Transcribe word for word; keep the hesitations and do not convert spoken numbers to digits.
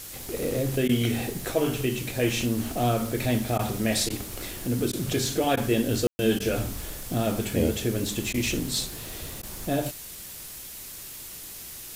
the College of Education uh, became part of Massey, and it was described then as a merger uh, between yeah. the two institutions. Uh,